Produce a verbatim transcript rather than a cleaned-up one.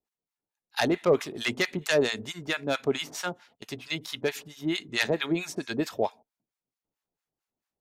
À l'époque, les Capitals d'Indianapolis étaient une équipe affiliée des Red Wings de Détroit.